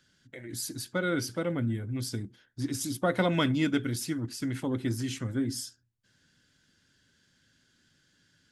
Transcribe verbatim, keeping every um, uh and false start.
É, se, se para, se para mania, não sei. Se, se para aquela mania depressiva que você me falou que existe uma vez.